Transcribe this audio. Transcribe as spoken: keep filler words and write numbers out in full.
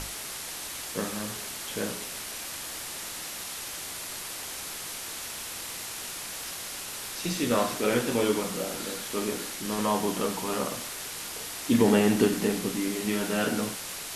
Aha, certo. Sì, sì, no, sicuramente voglio guardarle, solo che non ho avuto ancora il momento, il tempo di, di vederlo.